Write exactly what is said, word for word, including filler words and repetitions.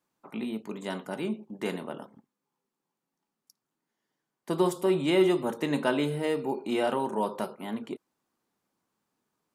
आपके लिए ये पूरी जानकारी देने वाला हूँ। तो दोस्तों ये जो भर्ती निकाली है वो ए आर ओ रोहतक यानी कि